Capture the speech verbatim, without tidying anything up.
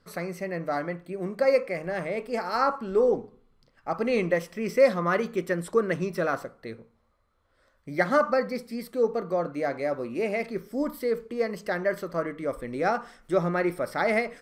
Science and environment की, उनका ये कहना है कि आप लोग अपनी इंडस्ट्री से हमारी किचन्स को नहीं चला सकते हो। यहां पर जिस चीज के ऊपर गौर दिया गया वो ये है कि food safety and standards authority of India जो हमारी फसाए है